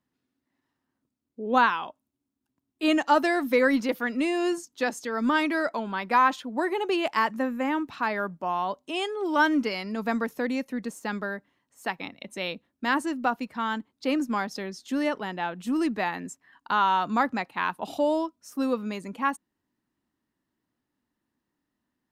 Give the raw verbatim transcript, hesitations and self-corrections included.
Wow. In other very different news, just a reminder, oh my gosh, we're going to be at the Vampire Ball in London, November thirtieth through December second. It's a massive BuffyCon. James Marsters, Juliet Landau, Julie Benz, uh, Mark Metcalf, a whole slew of amazing cast.